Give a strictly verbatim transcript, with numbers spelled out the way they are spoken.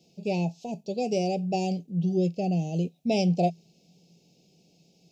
che ha fatto cadere ben due canali, mentre